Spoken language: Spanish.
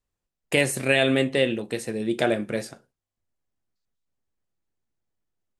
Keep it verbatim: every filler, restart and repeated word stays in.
qué es realmente lo que se dedica a la empresa.